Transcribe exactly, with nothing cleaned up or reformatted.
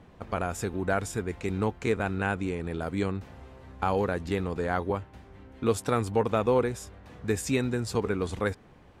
para asegurarse de que no queda nadie en el avión, ahora lleno de agua, los transbordadores descienden sobre los restos